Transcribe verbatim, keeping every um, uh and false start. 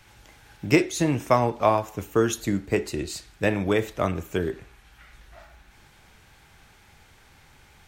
Gibson fouled off the first two pitches, then whiffed on the third.